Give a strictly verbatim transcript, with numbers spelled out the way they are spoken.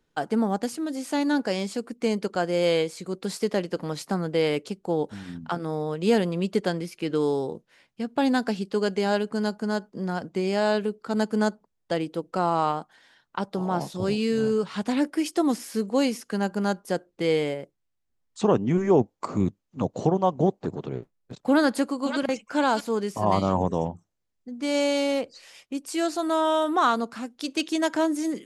あ、でも私も実際なんか飲食店とかで仕事してたりとかもしたので、結構、うん。あの、リアルに見てたんですけど、やっぱりなんか人が出歩くなくな、な、出歩かなくなったりとか、あとまあああ、そういそうなんですね。う働く人もすごい少なくなっちゃって、それはニューヨークのコロナ後っていうことですか？コロナ直後ぐらいからそうですああ、なるね。ほど。で、一応その、まあ、あの、画期的な感じ